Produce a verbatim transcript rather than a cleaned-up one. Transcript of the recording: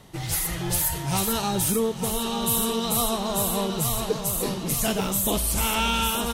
همه از رو بام زدم با سر